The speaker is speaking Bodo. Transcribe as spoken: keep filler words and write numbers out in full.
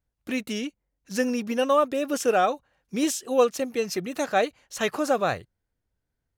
प्रिति! जोंनि बिनानावआ बे बोसोराव मिस वर्ल्ड चेम्पियनशिपनि थाखाय सायख'जाबाय!